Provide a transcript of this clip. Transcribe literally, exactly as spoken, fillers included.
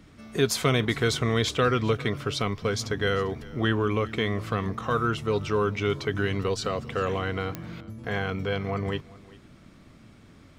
It's funny because when we started looking for some place to go, we were looking from Cartersville, Georgia to Greenville, South Carolina. And then when we